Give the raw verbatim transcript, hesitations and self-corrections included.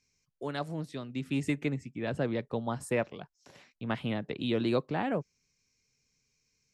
una función difícil que ni siquiera sabía cómo hacerla. Imagínate. Y yo le digo, claro,